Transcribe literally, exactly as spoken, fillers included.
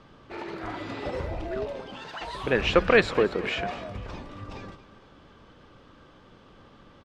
Блин, что происходит вообще?